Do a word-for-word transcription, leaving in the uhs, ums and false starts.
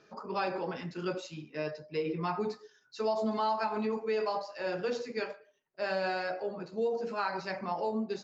gebruiken om een interruptie uh, te plegen. Maar goed, zoals normaal gaan we nu ook weer wat uh, rustiger uh, om het woord te vragen, zeg maar, om. Dus